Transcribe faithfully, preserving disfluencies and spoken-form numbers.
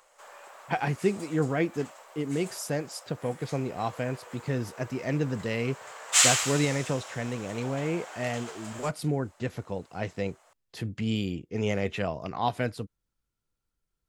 I think that you're right that it makes sense to focus on the offense because at the end of the day, that's where the N H L is trending anyway. And what's more difficult, I think, to be in the N H L, an offensive